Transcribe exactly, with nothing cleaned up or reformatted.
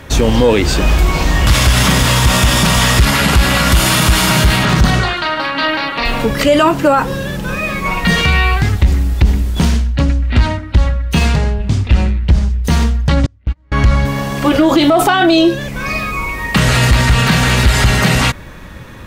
Maurice. Pour créer l'emploi. Pour nourrir ma famille.